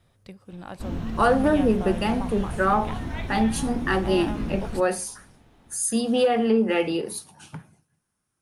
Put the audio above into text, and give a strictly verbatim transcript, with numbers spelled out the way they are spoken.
Although he began to draw pension again, it was severely reduced.